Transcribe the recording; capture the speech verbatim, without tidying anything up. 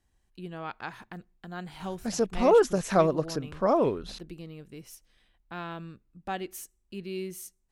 you know, a, a, an, an unhealthy... I suppose that's how it looks in prose. At the beginning of this. Um, but it's, it is